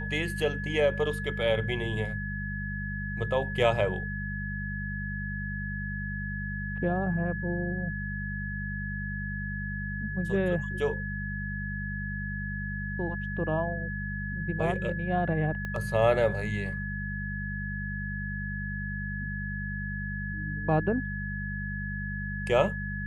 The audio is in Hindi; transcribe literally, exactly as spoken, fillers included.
तेज चलती है पर उसके पैर भी नहीं है। बताओ क्या है वो। क्या है वो? मुझे सोचो सोचो। सोच तो रहा हूँ, भाई दिमाग में अ- नहीं आ रहा यार। आसान है भाई ये। बादल। क्या?